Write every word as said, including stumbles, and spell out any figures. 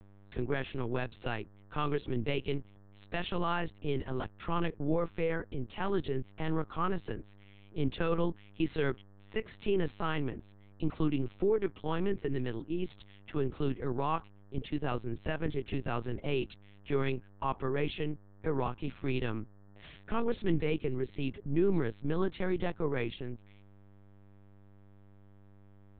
Congressional website. Congressman Bacon specialized in electronic warfare, intelligence, and reconnaissance. In total, he served sixteen assignments, including four deployments in the Middle East, to include Iraq in two thousand seven to two thousand eight during Operation Iraqi Freedom. Congressman Bacon received numerous military decorations